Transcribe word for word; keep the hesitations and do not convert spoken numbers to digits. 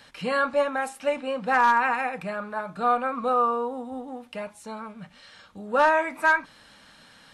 Can't pay my sleeping bag, I'm not gonna move. Got some words on